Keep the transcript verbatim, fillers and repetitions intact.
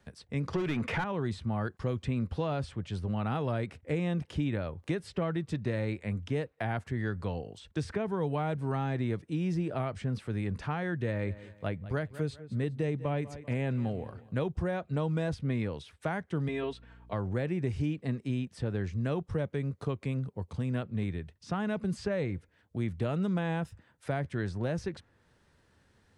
including Calorie Smart, Protein Plus, which is the one I like, and Keto. Get started today and get after your goals. Discover a wide variety of easy options for the entire day, like breakfast, midday bites, and more. No prep, no mess meals. Factor meals are ready to heat and eat, so there's no prepping, cooking, or cleanup needed. Sign up and save. We've done the math. Factor is less expensive.